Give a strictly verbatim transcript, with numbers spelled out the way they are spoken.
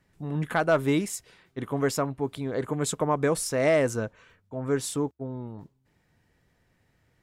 um de cada vez. Ele conversava um pouquinho, ele conversou com a Mabel César, conversou com...